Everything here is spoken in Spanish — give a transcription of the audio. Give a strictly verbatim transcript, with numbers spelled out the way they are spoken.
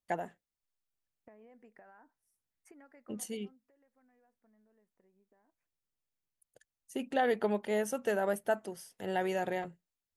Cada. Caída en picada. Sino que como con Sí, un teléfono ibas poniéndole estrellitas. sí, claro, y como que eso te daba estatus en la vida real.